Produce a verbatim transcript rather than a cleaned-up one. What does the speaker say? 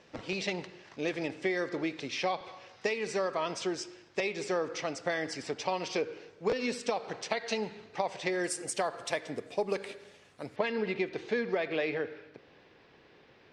heating, living in fear of the weekly shop. They deserve answers. They deserve transparency. So, Taoiseach, will you stop protecting profiteers and start protecting the public? And when will you give the food regulator